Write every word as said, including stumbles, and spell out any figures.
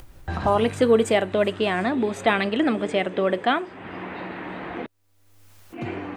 Horlicks കൂടി ചേർത്ത് കൊടുക്കുകയാണ്. ബൂസ്റ്റ് ആണെങ്കിൽ നമുക്ക് ചേർത്ത് കൊടുക്കാം.